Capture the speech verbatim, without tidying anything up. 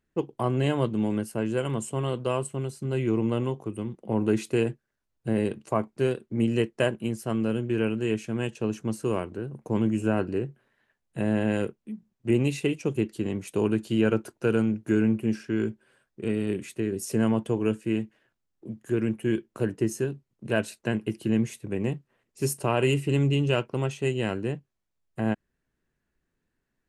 Çok anlayamadım o mesajları ama sonra daha sonrasında yorumlarını okudum. Orada işte e, farklı milletten insanların bir arada yaşamaya çalışması vardı. Konu güzeldi. E, Beni şey çok etkilemişti. Oradaki yaratıkların görüntüsü, e, işte sinematografi, görüntü kalitesi gerçekten etkilemişti beni. Siz tarihi film deyince aklıma şey geldi.